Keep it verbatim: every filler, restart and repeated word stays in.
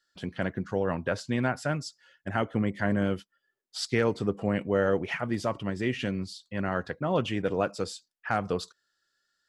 and kind of control our own destiny in that sense? And how can we kind of scale to the point where we have these optimizations in our technology that lets us have those